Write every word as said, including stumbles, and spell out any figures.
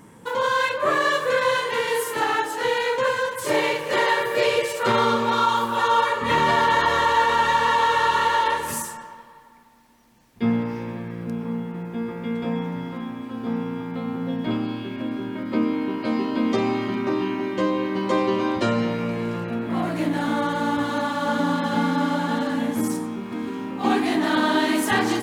Organize, organize.